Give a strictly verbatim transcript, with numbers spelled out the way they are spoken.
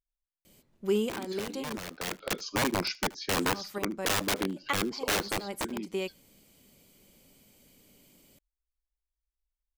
We are leading als Regenspezialist und dabei den Fans äußerst beliebt.